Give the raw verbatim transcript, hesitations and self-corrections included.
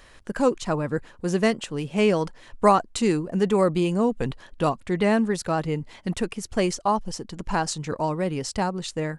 The coach, however, was eventually hailed, brought to, and the door being opened, Doctor Danvers got in and took his place opposite to the passenger already established there.